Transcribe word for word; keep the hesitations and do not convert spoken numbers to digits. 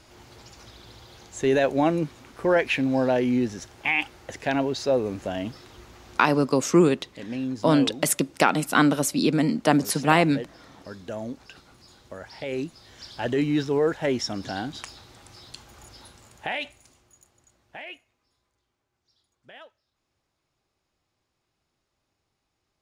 See, that one correction word I use is eh. It's kind of a southern thing. I will go through it. It means Und no, es gibt gar nichts anderes, wie eben damit zu bleiben. It, or don't, or hey. I do use the word hey sometimes. Hey! Hey!